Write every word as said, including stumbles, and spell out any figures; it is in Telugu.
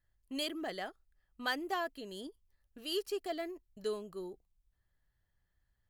నిర్మల మందాకినీ వీచికలఁ దూంగు